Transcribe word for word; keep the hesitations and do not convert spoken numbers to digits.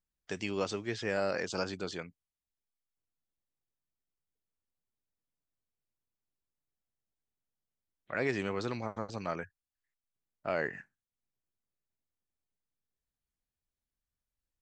Te digo, caso que sea esa la situación. ¿Verdad que sí? Me parece lo más razonable. A ver,